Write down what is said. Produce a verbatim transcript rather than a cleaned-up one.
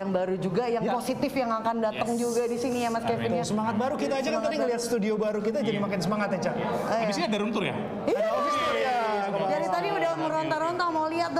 yang baru juga, yang ya. positif yang akan datang yes. juga di sini ya Mas Kevin ya. Semangat baru kita aja kan tadi ngeliat studio baru kita jadi makin semangat ya Cak. Habis ini ada room tour ya? Iya. Dari tadi udah meronta-ronta mau lihat